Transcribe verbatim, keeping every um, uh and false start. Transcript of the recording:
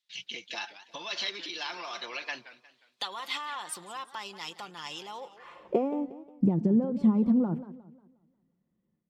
เกะกะผมว่าใช้วิธีล้างหลอดเดี๋ยวแล้วกันแต่ว่าถ้าสมมติว่าไปไหนต่อไหนแล้วเอ๊ะอยากจะเลิกใช้ทั้งหลอด